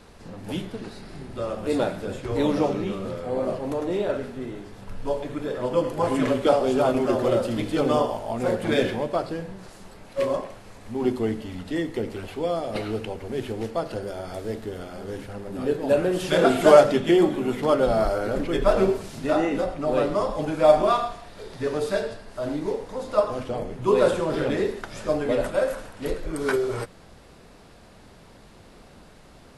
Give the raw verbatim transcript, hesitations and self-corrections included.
vite, et maths. Et aujourd'hui, on, on en est avec des... Bon, écoutez, alors donc moi je regarde déjà, nous les collectivités, on est retombés sur vos pattes. Comment ? Nous les collectivités, quelles qu'elles soient, vous êtes retombés sur vos pattes avec avec la même chose. Que ce soit la T P ou que ce soit la... Mais pas nous. Là, là, normalement, on devait avoir des recettes à niveau constant. constant oui. Dotation gelée jusqu'en deux mille treize, mais... Euh,